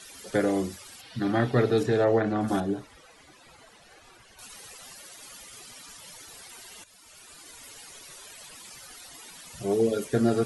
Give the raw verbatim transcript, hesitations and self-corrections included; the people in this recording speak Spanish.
pero no me acuerdo si era buena o mala. Oh, es que no sé